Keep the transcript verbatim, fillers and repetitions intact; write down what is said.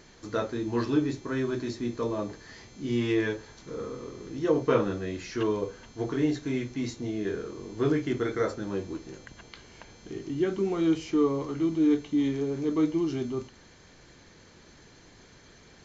дати можливість проявити свій талант. І е, я впевнений, що в української пісні велике і прекрасне майбутнє. Я думаю, що люди, які небайдужі до